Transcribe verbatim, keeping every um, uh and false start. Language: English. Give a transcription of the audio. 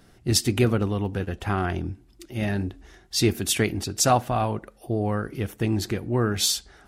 is to give it a little bit of time and see if it straightens itself out, or if things get worse,